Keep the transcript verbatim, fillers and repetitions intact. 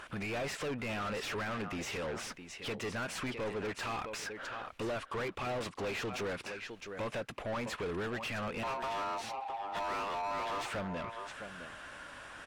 When the ice flowed down, it surrounded these hills, yet did not sweep over their tops, but left great piles of glacial drift, both at the points where the river channel enters from them.